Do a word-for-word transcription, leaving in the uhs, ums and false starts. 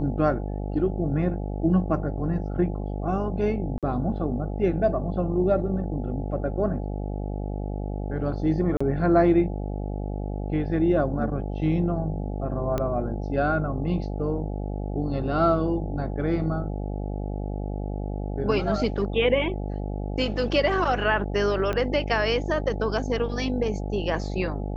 puntual. Quiero comer unos patacones ricos. Ah, ok, vamos a una tienda, vamos a un lugar donde encontremos patacones. Pero así, si me lo deja al aire, ¿qué sería? Un arroz chino, arroz a la valenciana, un mixto, un helado, una crema. Pero bueno, nada. si tú quieres, si tú quieres ahorrarte dolores de cabeza, te toca hacer una investigación.